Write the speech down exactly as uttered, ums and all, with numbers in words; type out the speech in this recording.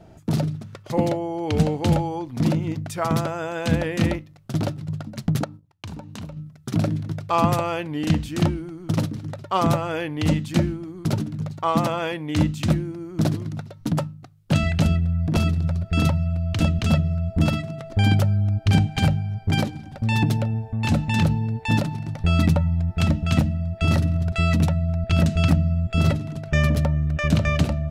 Hold me tight. I need you, I need you, I need you.